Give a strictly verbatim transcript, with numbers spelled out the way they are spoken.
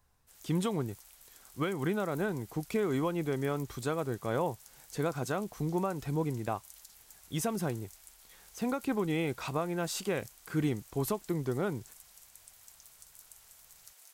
김종훈님, 왜 우리나라는 국회의원이 되면 부자가 될까요? 제가 가장 궁금한 대목입니다. 이삼사이님, 생각해보니 가방이나 시계, 그림, 보석 등등은